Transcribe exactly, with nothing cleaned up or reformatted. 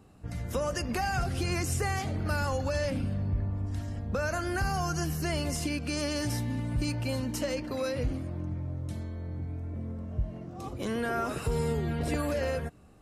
For the girl he sent my way, but I know the things he gives me, he can take away. And I hold you every